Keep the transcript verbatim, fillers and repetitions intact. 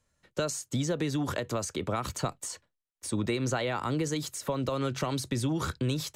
dass dieser Besuch etwas gebracht hat. Zudem sei er angesichts von Donald Trumps Besuch nicht